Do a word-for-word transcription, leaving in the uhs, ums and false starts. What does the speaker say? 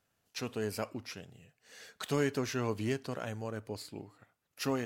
Čo to je za učenie? Kto je to, že ho vietor aj more poslúcha? Čo je